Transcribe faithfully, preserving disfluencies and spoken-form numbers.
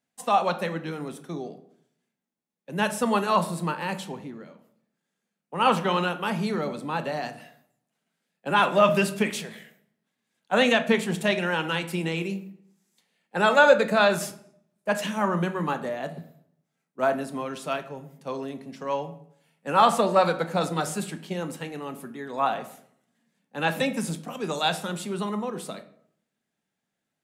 thought what they were doing was cool. And that someone else was my actual hero. When I was growing up, my hero was my dad. And I love this picture. I think that picture is taken around nineteen eighty. And I love it because that's how I remember my dad, riding his motorcycle, totally in control. And I also love it because my sister Kim's hanging on for dear life. And I think this is probably the last time she was on a motorcycle.